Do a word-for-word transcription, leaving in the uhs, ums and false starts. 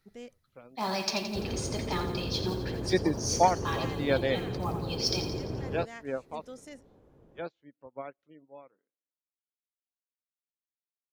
Ballet technique is the foundational principle. This is part of D N A. Form used in. Yes, we are. Entonces, yes, we provide clean water.